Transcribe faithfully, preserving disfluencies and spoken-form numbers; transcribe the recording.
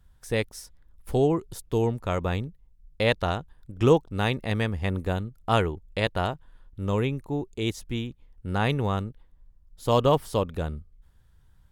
X four storm carbine, এটা Glock nine M M handgun, আৰু এটা নৰিংকো H P nine one sawed off shotgun.